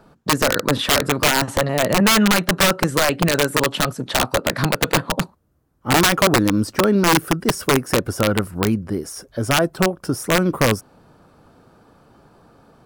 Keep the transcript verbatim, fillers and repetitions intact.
dessert with shards of glass in it. And then, like, the book is like, you know, those little chunks of chocolate that come with the bill. I'm Michael Williams. Join me for this week's episode of Read This, as I talk to Sloane Crosby.